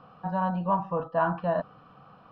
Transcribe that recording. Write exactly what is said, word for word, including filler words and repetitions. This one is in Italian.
La zona di comfort è anche